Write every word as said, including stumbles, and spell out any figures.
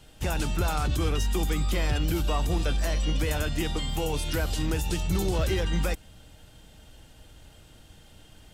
Keinen Plan, würdest du wen kennen? Über hundert Ecken wäre dir bewusst, Rappen ist nicht nur irgendwelche